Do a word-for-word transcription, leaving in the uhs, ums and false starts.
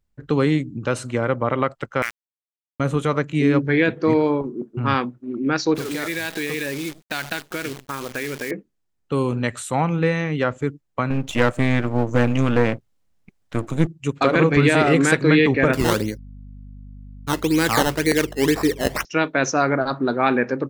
तो वही दस ग्यारह बारह लाख तक का। मैं सोचा था कि ये अब भैया तो, हम्म, हाँ मैं सोच तो क्या, मेरी राय तो यही रहेगी, टाटा कर। हाँ बताइए बताइए। तो नेक्सॉन लें या फिर पंच या फिर वो वेन्यू लें? तो क्योंकि जो कर अगर वो थोड़ी भैया सी एक मैं तो सेगमेंट ये कह ऊपर रहा की था, गाड़ी है। हाँ तो मैं कह रहा आप था कि अगर थोड़ी सी एक्स्ट्रा पैसा अगर आप लगा लेते तो